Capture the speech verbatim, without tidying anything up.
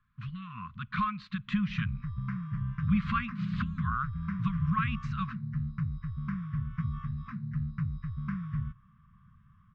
of law, the Constitution. We fight for the rights of